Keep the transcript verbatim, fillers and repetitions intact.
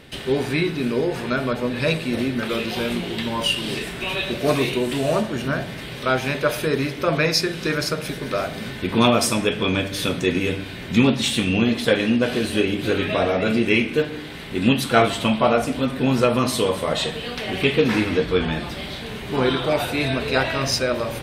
ouvir de novo, né? Nós vamos requerir, melhor dizendo, o nosso o condutor do ônibus, né? Para a gente aferir também se ele teve essa dificuldade. Né? E com relação ao depoimento que o senhor teria de uma testemunha que estaria num daqueles veículos ali parado à direita, e muitos carros estão parados enquanto que uns avançou a faixa. O que, que ele diz no depoimento? Bom, ele confirma que a cancela